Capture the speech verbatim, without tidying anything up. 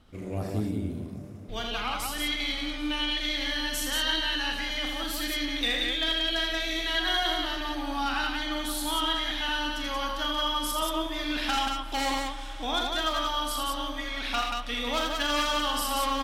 الرحيم والعصر إن الإنسان لفي خسر إلا الذين آمنوا وعملوا الصالحات وتواصوا بالحق وتواصوا بالحق وتواصوا